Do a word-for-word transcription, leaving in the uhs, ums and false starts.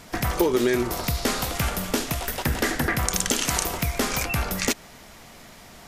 Pull them in.